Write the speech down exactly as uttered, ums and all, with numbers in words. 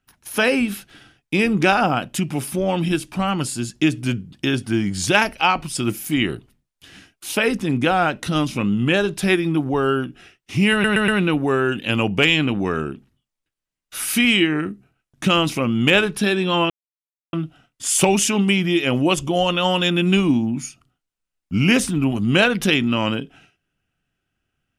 faith in God to perform his promises is the, is the exact opposite of fear. Faith in God comes from meditating the word, hearing the word, and obeying the word. Fear comes from meditating on social media and what's going on in the news, listening to it, meditating on it,